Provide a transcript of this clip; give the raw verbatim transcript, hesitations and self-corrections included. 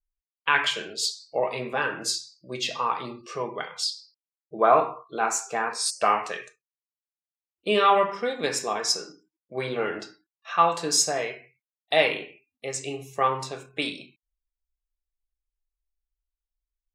actions or events which are in progress. Well, let's get started. In our previous lesson, we learned how to say A is in front of B.